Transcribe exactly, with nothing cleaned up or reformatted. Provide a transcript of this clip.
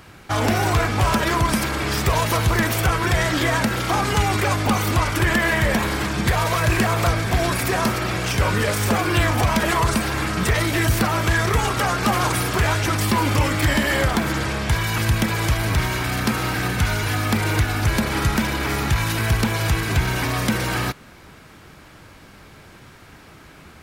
Улыбаюсь, что за представление? А ну-ка посмотри. Говорят, отпустят, в чем я сомневаюсь. Деньги заберут, а нас спрячут в сундуки.